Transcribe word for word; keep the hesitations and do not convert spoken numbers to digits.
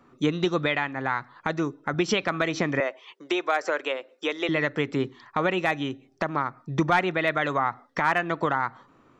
ಎಂದಿಗೂ ಬೇಡ ಅನ್ನಲ್ಲ. ಅದು ಅಭಿಷೇಕ್ ಅಂಬರೀಷ್ ಅಂದರೆ ಡಿ ಬಾಸ್ ಅವ್ರಿಗೆ ಎಲ್ಲಿಲ್ಲದ ಪ್ರೀತಿ. ಅವರಿಗಾಗಿ ತಮ್ಮ ದುಬಾರಿ ಬೆಲೆ ಬಾಳುವ ಕಾರನ್ನು ಕೂಡ